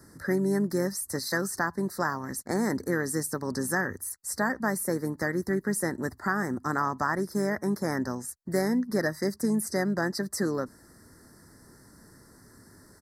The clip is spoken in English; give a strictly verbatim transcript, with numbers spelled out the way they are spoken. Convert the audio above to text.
premium gifts to show-stopping flowers, and irresistible desserts. Start by saving thirty-three percent with Prime on all body care and candles. Then get a fifteen-stem bunch of tulip.